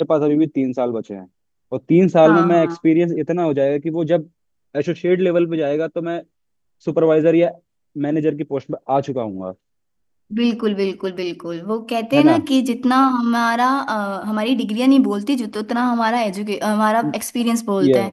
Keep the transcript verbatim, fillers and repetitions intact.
पास अभी भी तीन साल बचे हैं, और तीन साल में हाँ मैं हाँ। एक्सपीरियंस इतना हो जाएगा कि वो जब एसोसिएट लेवल पे जाएगा तो मैं सुपरवाइजर या मैनेजर की पोस्ट पे आ चुका हूँ। बिल्कुल बिल्कुल बिल्कुल, वो कहते है हैं ना ना। कि जितना हमारा अ, हमारी डिग्रियां नहीं बोलती, जितना उतना हमारा एजुके हमारा एक्सपीरियंस बोलता ये है।